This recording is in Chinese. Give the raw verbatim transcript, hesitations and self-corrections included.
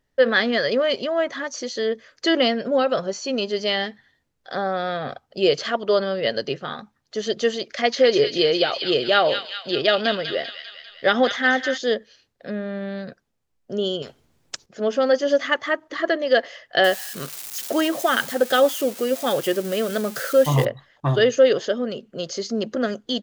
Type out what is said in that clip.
对，蛮远的，因为因为它其实就连墨尔本和悉尼之间，嗯、也差不多那么远的地方，就是就是开车也也要也要也要那么远，然后它就是，嗯，你怎么说呢？就是它它它的那个呃嗯规划，它的高速规划，我觉得没有那么科学，哦哦所以说有时候你你其实你不能一